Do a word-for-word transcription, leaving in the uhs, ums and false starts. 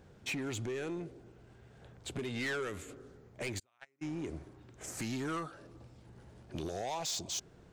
year's been. It's been a year of anxiety and fear and loss and